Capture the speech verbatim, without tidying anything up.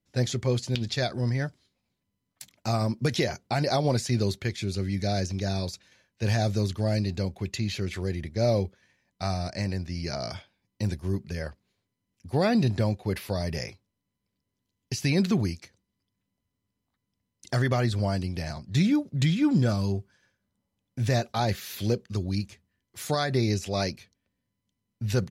Thanks for posting in the chat room here. Um, but yeah, I, I want to see those pictures of you guys and gals that have those Grind and Don't Quit t-shirts ready to go. Uh, and in the, uh, in the group there, Grind and Don't Quit Friday. It's the end of the week. Everybody's winding down. Do you, do you know that I flipped the week? Friday is like the